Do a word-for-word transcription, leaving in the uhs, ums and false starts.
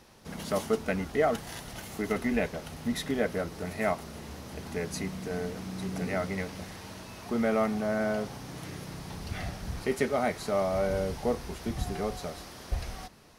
saab võtta nii pealt kui ka külje pealt. Miks külje pealt on hea? Et, et siit, siit on hea kinni võtta. Kui meil on seitse kaheksa korpust üksteise otsas,